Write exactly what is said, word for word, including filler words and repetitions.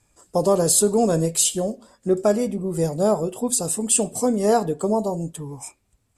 Pendant la seconde annexion, le palais du gouverneur retrouve sa fonction première de commandant de tour.